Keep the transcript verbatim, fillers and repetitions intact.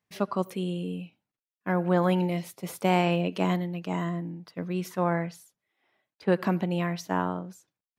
difficulty, our willingness to stay again and again, to resource, to accompany ourselves.